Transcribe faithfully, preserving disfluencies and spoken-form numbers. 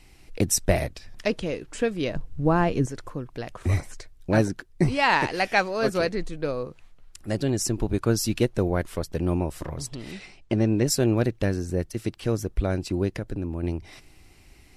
It's bad. Okay, trivia. Why is it called Black Frost? Why is it? Yeah, like I've always okay. wanted to know. That one is simple because you get the white frost, the normal frost. Mm-hmm. And then this one, what it does is that if it kills the plants, you wake up in the morning,